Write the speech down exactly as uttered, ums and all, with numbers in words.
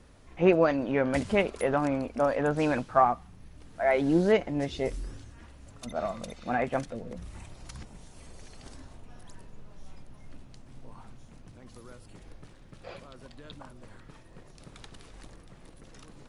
I hate when your medkit, it don't even, it doesn't even prop. Like I use it and this shit comes out all the way when I jumped away. Thanks for the rescue. Oh, there's a dead man there.